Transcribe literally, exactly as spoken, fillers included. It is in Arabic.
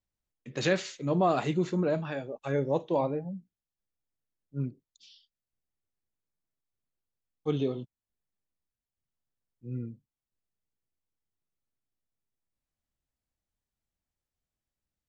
انت شايف ان هم هيجوا في يوم من الايام هي- هيغطوا عليهم؟ مم. قول لي قول لي. مم.